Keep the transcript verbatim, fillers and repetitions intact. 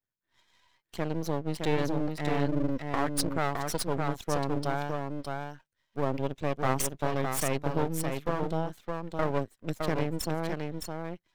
Kelly was always Kelly doing always um, um, arts and crafts at home with Rhonda. Rhonda would have played basketball outside the home with Rhonda, or with, with Kelly, I'm sorry.